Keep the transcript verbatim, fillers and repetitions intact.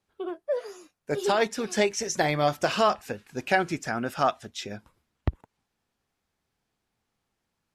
The title takes its name after Hertford, the county town of Hertfordshire.